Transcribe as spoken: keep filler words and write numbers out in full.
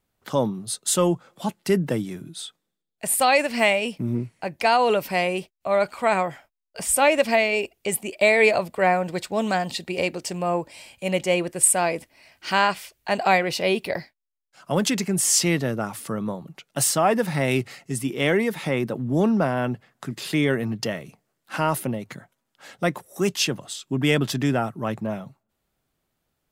Thumbs. So what did they use? A scythe of hay, mm-hmm. a gowl of hay, or a crower. A scythe of hay is the area of ground which one man should be able to mow in a day with a scythe, half an Irish acre. I want you to consider that for a moment. A scythe of hay is the area of hay that one man could clear in a day, half an acre. Like, which of us would be able to do that right now?